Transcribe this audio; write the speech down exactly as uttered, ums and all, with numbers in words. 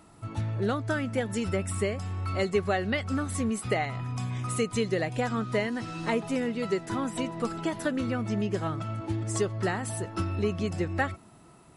Longtemps interdite d'accès, elle dévoile maintenant ses mystères. Cette île de la quarantaine a été un lieu de transit pour quatre millions d'immigrants. Sur place, les guides de parc